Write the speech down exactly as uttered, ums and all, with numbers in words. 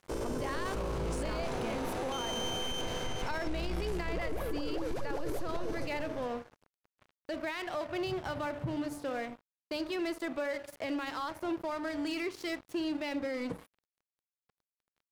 Come down. Our amazing night at sea that was so unforgettable. The grand opening of our Puma store. Thank you, Mister Burks, and my awesome former leadership team members.